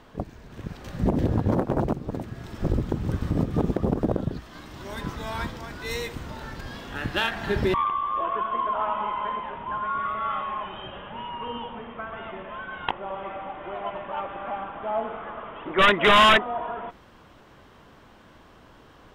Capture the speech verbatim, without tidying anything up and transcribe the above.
And that could be. Go on, John.